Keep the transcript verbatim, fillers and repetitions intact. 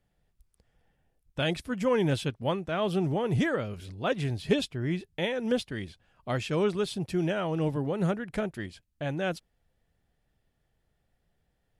Thanks for joining us at one thousand one Heroes, Legends, Histories, and Mysteries. Our show is listened to now in over one hundred countries, and that's